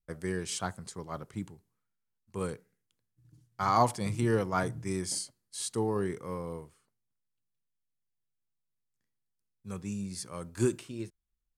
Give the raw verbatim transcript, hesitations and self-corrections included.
like very shocking to a lot of people. But I often hear like this story of, you know, these uh, good kids